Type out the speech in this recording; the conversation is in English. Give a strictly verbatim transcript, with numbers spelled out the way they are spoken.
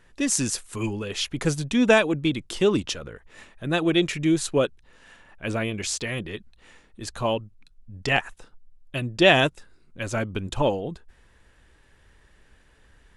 This is foolish, because to do that would be to kill each other, and that would introduce what, as I understand it, is called death. And death, as I've been told,